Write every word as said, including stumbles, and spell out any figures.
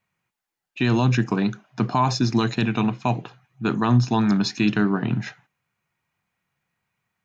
Geologically, the pass is located on a fault that runs along the Mosquito Range.